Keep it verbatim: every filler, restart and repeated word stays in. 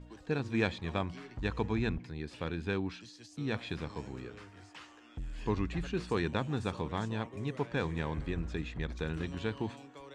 Teraz wyjaśnię wam, jak obojętny jest faryzeusz i jak się zachowuje. Porzuciwszy swoje dawne zachowania, nie popełnia on więcej śmiertelnych grzechów,